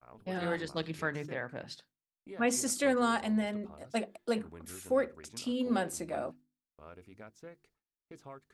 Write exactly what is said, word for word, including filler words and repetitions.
We were just looking for a new therapist. My sister-in-law, and then like like fourteen months ago. But if he got sick, his heart